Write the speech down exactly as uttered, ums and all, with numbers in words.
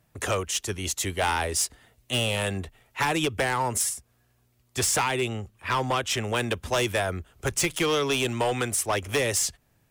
coach to these two guys? And how do you balance deciding how much and when to play them, particularly in moments like this